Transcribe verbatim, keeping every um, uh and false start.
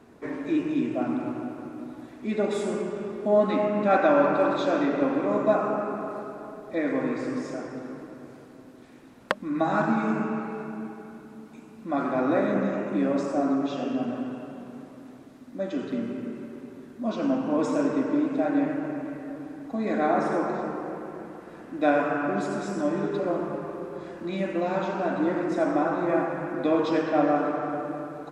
i Ivan. I dok su oni tada otrčali do groba, evo Isusa. Mariju, Magdaleni i ostalim ženama. Međutim, možemo postaviti pitanje koji je razlog da uskrsno jutro nije blažena djevica Marija dočekala